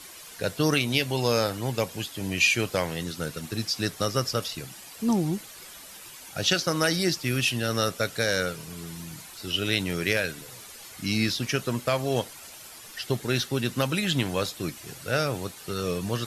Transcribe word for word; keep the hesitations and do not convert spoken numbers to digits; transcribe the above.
которой не было, ну, допустим, еще там, я не знаю, там тридцать лет назад совсем. Ну. А сейчас она есть, и очень она такая, к сожалению, реальная. И с учетом того, что происходит на Ближнем Востоке, да, вот, может